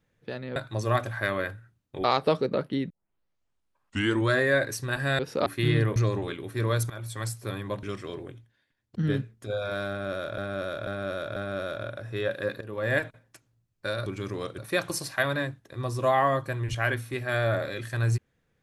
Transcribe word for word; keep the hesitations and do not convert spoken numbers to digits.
يعني مزرعة الحيوان. اعتقد اكيد. في رواية اسمها، بس وفي امم جورج أورويل، وفي رواية اسمها ألف وتسعمية وستة وثمانين برضه جورج أورويل. امم بت آه، آه، آه، هي روايات آه، جورج أورويل فيها قصص حيوانات. مزرعة كان مش عارف فيها الخنازير